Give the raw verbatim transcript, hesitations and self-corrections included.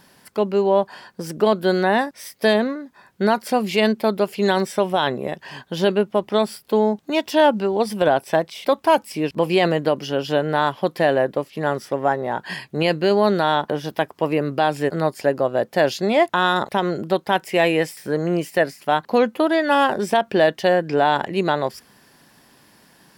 Wszystko było zgodne z tym, na co wzięto dofinansowanie, żeby po prostu nie trzeba było zwracać dotacji, bo wiemy dobrze, że na hotele dofinansowania nie było, na, że tak powiem, bazy noclegowe też nie, a tam dotacja jest z Ministerstwa Kultury na zaplecze dla Limanowskiego.